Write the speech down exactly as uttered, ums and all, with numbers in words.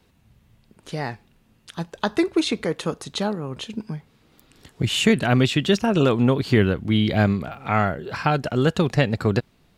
Yeah. I, th- I think we should go talk to Gerald, shouldn't we? We should. And we should just add a little note here that we um are had a little technical difficulty